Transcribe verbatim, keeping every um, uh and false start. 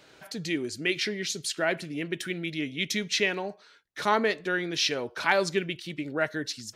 have to do is make sure you're subscribed to the In Between Media YouTube channel, comment during the show. Kyle's going to be keeping records. He's